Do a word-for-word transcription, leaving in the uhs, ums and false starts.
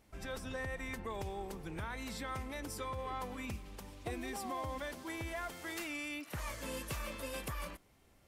Just let it roll. The night is young and so are we. In this moment we are free.